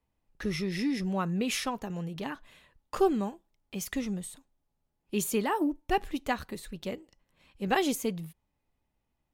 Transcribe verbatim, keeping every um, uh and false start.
que je juge moi méchante à mon égard, comment est-ce que je me sens? Et c'est là où, pas plus tard que ce week-end, eh ben, j'ai cette